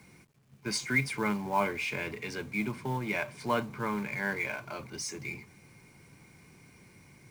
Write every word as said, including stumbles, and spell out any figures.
The Streets Run watershed is a beautiful yet flood-prone area of the city.